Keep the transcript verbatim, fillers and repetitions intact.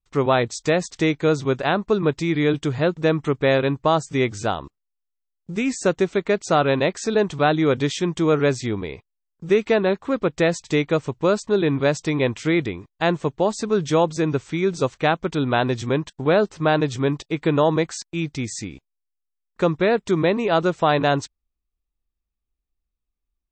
provides test takers with ample material to help them prepare and pass the exam. These certificates are an excellent value addition to a resume. They can equip a test taker for personal investing and trading, and for possible jobs in the fields of capital management, wealth management, economics, et cetera. Compared to many other finance